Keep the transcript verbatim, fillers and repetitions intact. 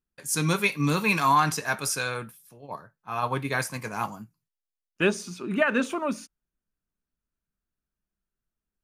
So moving moving on to episode four. Uh, what do you guys think of that one? This, yeah, this one was